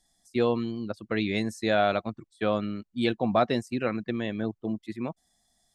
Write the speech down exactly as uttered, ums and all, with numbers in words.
acción, la supervivencia, la construcción y el combate en sí realmente me, me gustó muchísimo.